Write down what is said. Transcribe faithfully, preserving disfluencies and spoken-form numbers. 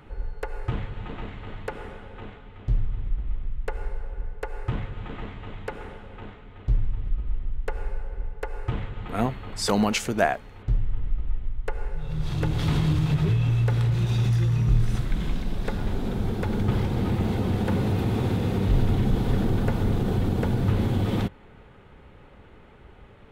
Well, so much for that.